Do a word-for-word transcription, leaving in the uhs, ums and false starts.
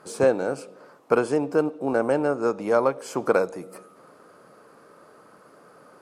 escenes presenten una mena de diàleg socràtic.